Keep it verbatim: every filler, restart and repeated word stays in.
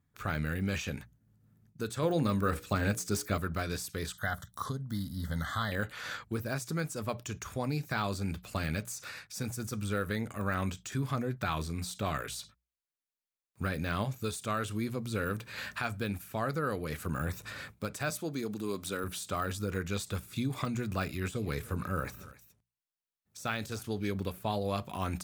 Primary mission. The total number of planets discovered by this spacecraft could be even higher, with estimates of up to twenty thousand planets, since it's observing around two hundred thousand stars. Right now, the stars we've observed have been farther away from Earth, but TESS will be able to observe stars that are just a few hundred light years away from Earth. Scientists will be able to follow up on